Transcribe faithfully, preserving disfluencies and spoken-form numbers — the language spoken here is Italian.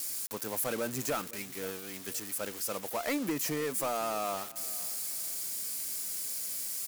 poteva fare bungee jumping invece di fare questa roba qua, e invece fa